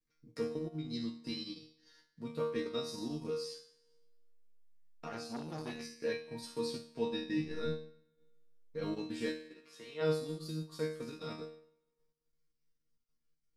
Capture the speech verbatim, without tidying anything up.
Então, como o menino tem muito apego nas luvas, as luvas dele é como se fosse o poder dele, né? É o objeto dele. Sem as luvas ele não consegue fazer nada.